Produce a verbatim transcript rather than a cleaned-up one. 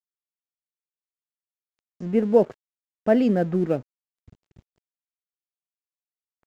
Sberbox, Полина дура.